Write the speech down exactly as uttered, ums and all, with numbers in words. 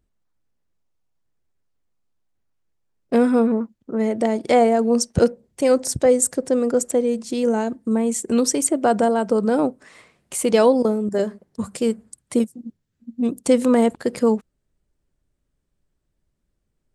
Aham, verdade. É, alguns. Eu, tem outros países que eu também gostaria de ir lá, mas eu não sei se é badalado ou não, que seria a Holanda. Porque teve, teve uma época que eu